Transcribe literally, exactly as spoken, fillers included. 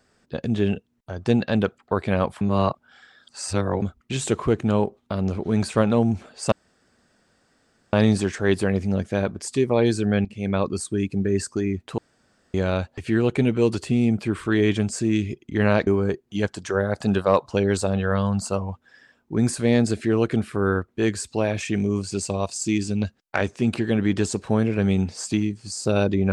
the engine uh, didn't end up working out from that. So just a quick note on the Wings front, no signings or trades or anything like that, but Steve Yzerman came out this week and basically told me, uh, if you're looking to build a team through free agency, you're not going to do it. You have to draft and develop players on your own. So Wings fans, if you're looking for big splashy moves this offseason, I think you're going to be disappointed. I mean, Steve said, you know,